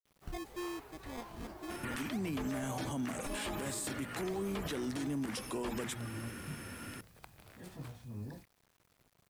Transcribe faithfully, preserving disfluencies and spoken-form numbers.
नहीं मैं हूँ हमर, वैसे भी कोई जल्दी नहीं मुझको बच